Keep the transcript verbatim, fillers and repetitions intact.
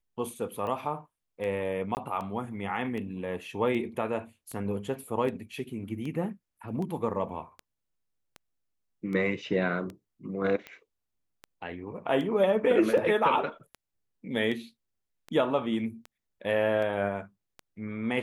بص بصراحة، آه، مطعم وهمي عامل آه، شوية بتاع ده سندوتشات فرايد تشيكن جديدة، هموت واجربها. ماشي يا عم، موافق. ايوه ايوه يا باشا، برنامج بقى. العب. ماشي، يلا بينا. آه ماشي.